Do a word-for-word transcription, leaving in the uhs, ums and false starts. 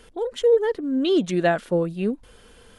Won't you let me do that for you?